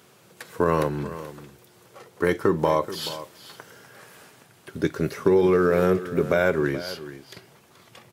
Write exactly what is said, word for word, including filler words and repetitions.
from breaker box to the controller and to the batteries.